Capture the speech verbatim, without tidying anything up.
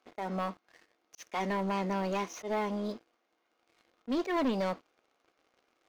どもつかの間の安らぎ、緑の